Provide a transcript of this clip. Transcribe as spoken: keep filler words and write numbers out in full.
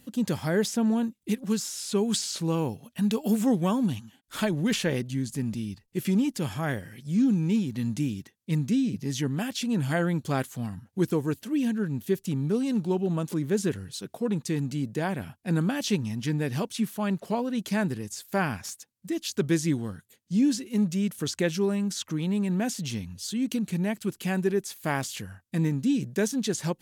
Looking to hire someone, it was so slow and overwhelming. I wish I had used Indeed. If you need to hire, you need Indeed. Indeed is your matching and hiring platform with over three hundred fifty million global monthly visitors, according to Indeed data, and a matching engine that helps you find quality candidates fast. Ditch the busy work. Use Indeed for scheduling, screening, and messaging so you can connect with candidates faster. And Indeed doesn't just help